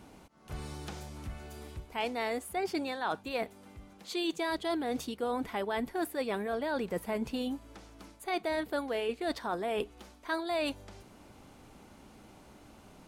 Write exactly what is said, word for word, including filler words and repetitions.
台南三十年老店是一家专门提供台湾特色羊肉料理的餐厅，菜单分为热炒类、汤类、